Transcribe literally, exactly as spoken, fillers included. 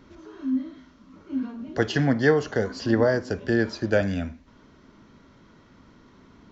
почему девушка сливается перед свиданием